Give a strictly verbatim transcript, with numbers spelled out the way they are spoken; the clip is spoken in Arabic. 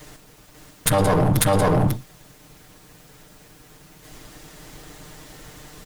اه طبعا اه طبعا.